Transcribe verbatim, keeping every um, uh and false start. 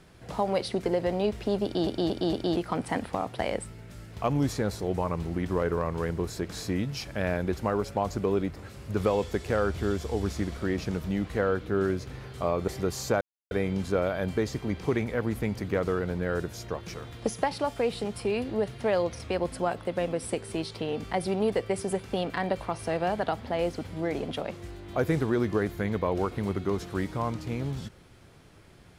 upon which we deliver new PvE content for our players. I'm Lucien Solban, I'm the lead writer on Rainbow Six Siege, and it's my responsibility to develop the characters, oversee the creation of new characters, uh, the, the settings, uh, and basically putting everything together in a narrative structure. For Special Operation two, we were thrilled to be able to work with the Rainbow Six Siege team, as we knew that this was a theme and a crossover that our players would really enjoy. I think the really great thing about working with the Ghost Recon team